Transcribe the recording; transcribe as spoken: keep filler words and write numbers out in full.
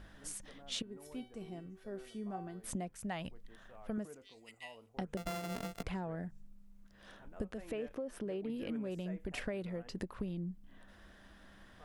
She would speak to him for a few moments next night from a at the bottom of the tower. But the faithless lady-in-waiting betrayed her to the queen.